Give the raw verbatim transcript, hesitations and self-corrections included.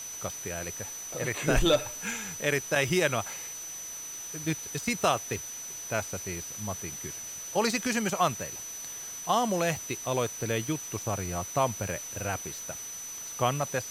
podcastia, eli erittäin, erittäin hienoa. Nyt sitaatti tässä siis Matin kysymys. Olisi kysymys Anteille. Aamulehti aloittelee juttusarjaa Tampere-räpistä. Skannatessa